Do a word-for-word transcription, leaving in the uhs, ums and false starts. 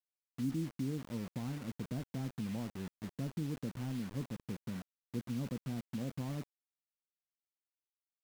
B D Shield are refined as the best bags in the market, especially with their patented hookup system, which can help attach small products